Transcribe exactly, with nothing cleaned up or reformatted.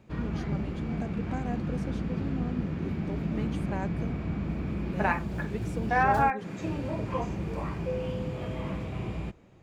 Ultimamente não tá preparado para essas coisas não, né? Totalmente fraca. Né? Fraca. Vê que são jogos.